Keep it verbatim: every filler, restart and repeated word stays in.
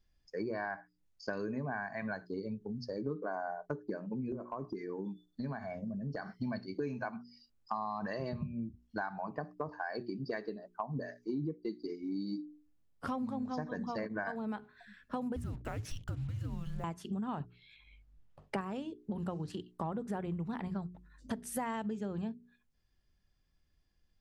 xảy ra sự. Nếu mà em là chị em cũng sẽ rất là tức giận cũng như là khó chịu nếu mà hẹn mình đến chậm, nhưng mà chị cứ yên tâm, uh, để em làm mọi cách có thể kiểm tra trên hệ thống để ý giúp cho chị không không không xác định không, xem là không em ạ. Không, bây giờ cái chị cần bây giờ là chị muốn hỏi cái bồn cầu của chị có được giao đến đúng hạn hay không. Thật ra bây giờ nhé,